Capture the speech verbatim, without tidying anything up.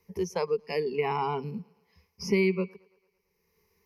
सब कल्याण सेवक